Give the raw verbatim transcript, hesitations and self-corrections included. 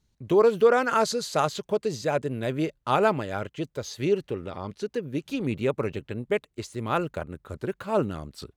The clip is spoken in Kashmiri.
دورس دوران آسہٕ ساسہٕ کھۄتہٕ زیادٕ نوِ اعلی معیارٕچہِ تصویٖرٕ تُلنہٕ آمژٕ تہٕ وِکی میڈیا پروجیکٹن پٮ۪ٹھ استعمال کرنہٕ خٲطرٕ کھالنہٕ آمژٕ ۔